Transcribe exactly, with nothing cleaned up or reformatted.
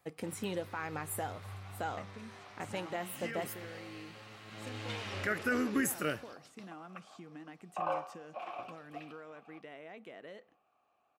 continue to find myself. So I think that's the best. Как-то вы быстро. Of course, you know, I'm a human. I continue to learn and grow every day. I get it.